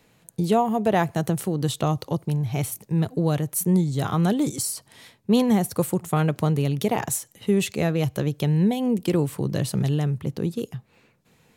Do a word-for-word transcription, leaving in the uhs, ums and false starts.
Jag har beräknat en foderstat åt min häst med årets nya analys. Min häst går fortfarande på en del gräs. Hur ska jag veta vilken mängd grovfoder som är lämpligt att ge?